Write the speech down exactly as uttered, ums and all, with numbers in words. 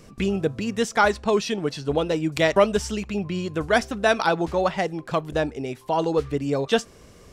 being the bee disguise potion, which is the one that you get from the sleeping bee. The rest of them, I will go ahead and cover them in a follow-up video. Just